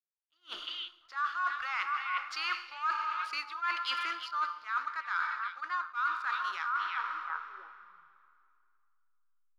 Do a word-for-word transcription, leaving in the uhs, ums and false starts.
ᱤᱧ ᱡᱟᱦᱟᱸ ᱵᱨᱮᱱᱰ ᱪᱮᱯᱷᱵᱚᱥᱥ ᱥᱠᱤᱡᱣᱟᱱ ᱤᱥᱤᱱ ᱥᱚᱥ ᱧᱟᱢ ᱟᱠᱟᱫᱟ ᱚᱱᱟ ᱵᱟᱝ ᱥᱟᱹᱦᱤᱭᱟ᱾